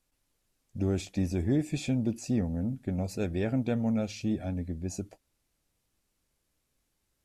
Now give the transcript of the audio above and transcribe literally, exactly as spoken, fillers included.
Durch diese höfischen Beziehungen genoss er während der Monarchie eine gewisse Prominenz.